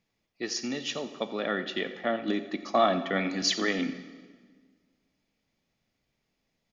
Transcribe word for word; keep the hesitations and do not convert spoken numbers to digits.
His initial popularity apparently declined during his reign.